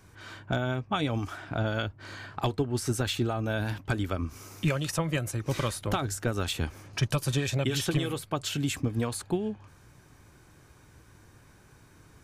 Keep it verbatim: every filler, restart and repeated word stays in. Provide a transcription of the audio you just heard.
mają autobusy zasilane paliwem. I oni chcą więcej po prostu. Tak, zgadza się. Czyli to, co dzieje się na Bliskim... Jeszcze nie rozpatrzyliśmy wniosku.